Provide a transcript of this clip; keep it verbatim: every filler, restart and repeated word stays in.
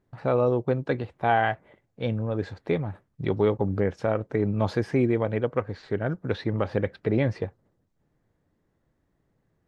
se ha dado cuenta que está en uno de esos temas. Yo puedo conversarte, no sé si de manera profesional, pero sí en base a la experiencia.